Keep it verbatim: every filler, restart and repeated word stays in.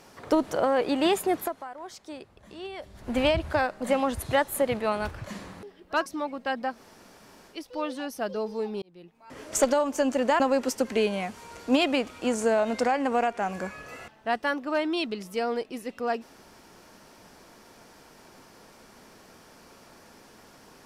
Тут э, и лестница, порожки, и дверька, где может спрятаться ребенок. Как смогут отдохнуть, используя садовую мебель. В садовом центре «Дар» новые поступления. Мебель из натурального ротанга. Ротанговая мебель сделана из экологических